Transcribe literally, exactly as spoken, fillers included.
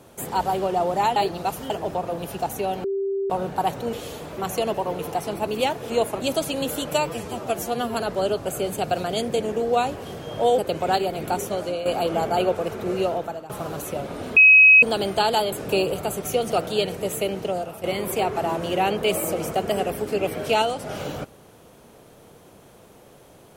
Arraigo laboral en Invasar o por reunificación por, para estudiación o por reunificación familiar. Y esto significa que estas personas van a poder obtener residencia permanente en Uruguay o temporaria en el caso de el arraigo por estudio o para la formación. Es fundamental que esta sección sea aquí en este centro de referencia para migrantes, solicitantes de refugio y refugiados.